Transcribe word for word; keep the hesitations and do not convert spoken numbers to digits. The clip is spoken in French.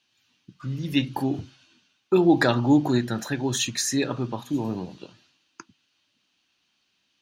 L'Iveco Eurocargo connaît un très gros succès un peu partout dans le monde.